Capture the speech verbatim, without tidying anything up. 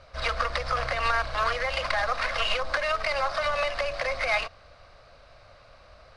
Yo creo que es un tema muy delicado y yo creo que no solamente hay trece, hay